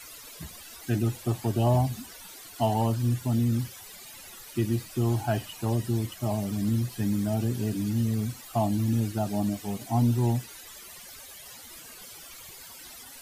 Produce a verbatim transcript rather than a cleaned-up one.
به لطف خدا آغاز می‌کنیم دویست و هشتاد و چهارمین سمینار علمی کانون زبان قرآن رو